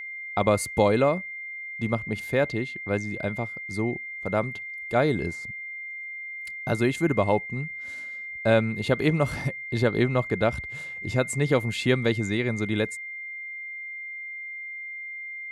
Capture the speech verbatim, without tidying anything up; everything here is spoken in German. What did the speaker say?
Aber Spoiler, die macht mich fertig, weil sie einfach so verdammt geil ist. Also ich würde behaupten, ähm, ich habe eben noch, ich habe eben noch gedacht, ich hatte es nicht auf dem Schirm, welche Serien so die letzten